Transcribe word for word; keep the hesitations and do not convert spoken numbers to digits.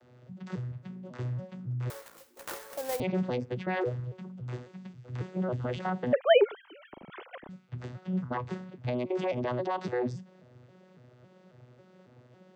And then you can place the trim. You will push up and and you can tighten down the top screws.